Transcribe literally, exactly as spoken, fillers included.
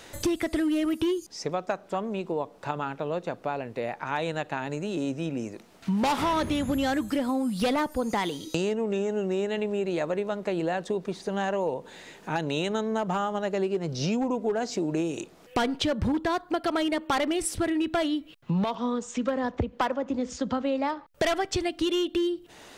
ప్రత్యేకతలు ఏమిటి? శివతత్వం మీకు ఒక్క మాటలో చెప్పాలంటే ఆయన కానిది ఏదీ లేదు. మహాదేవుని అనుగ్రహం ఎలా పొందాలి? నేను నేను నేనని మీరు ఎవరి వంక ఇలా చూపిస్తున్నారో ఆ నేనన్న భావన కలిగిన జీవుడు కూడా శివుడే. పంచభూతాత్మకమైన పరమేశ్వరునిపై మహాశివరాత్రి పర్వదిన శుభవేళ ప్రవచన కిరీటి